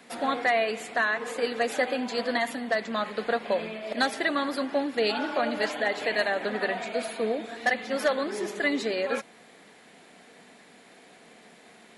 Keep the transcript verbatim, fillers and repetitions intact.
Com o hotéis, táxi, ele vai ser atendido nessa unidade móvel do Procon. Nós firmamos um convênio com a Universidade Federal do Rio Grande do Sul para que os alunos estrangeiros